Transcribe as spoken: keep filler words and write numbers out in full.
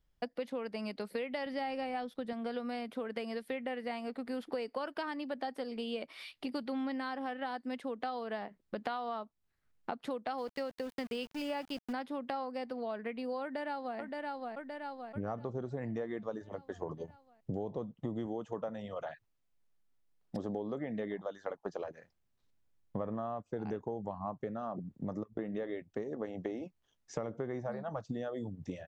सड़क पे छोड़ देंगे तो फिर डर जाएगा, या उसको जंगलों में छोड़ देंगे तो फिर डर जाएगा, क्योंकि उसको एक और कहानी पता चल गई है कि कुतुब मीनार हर रात में छोटा हो रहा है। बताओ आप। अब छोटा होते होते उसने देख लिया कि इतना छोटा हो गया, तो वो ऑलरेडी और डरा हुआ है, और डरा हुआ है, और डरा हुआ है। यार तो फिर उसे इंडिया गेट वाली सड़क पे छोड़ दो। वो तो क्योंकि वो छोटा नहीं हो रहा है, उसे बोल दो कि इंडिया गेट वाली सड़क पे चला जाए। वरना फिर देखो वहां पे ना, मतलब इंडिया गेट पे वहीं पे ही सड़क पे कई सारी ना मछलियां भी घूमती हैं।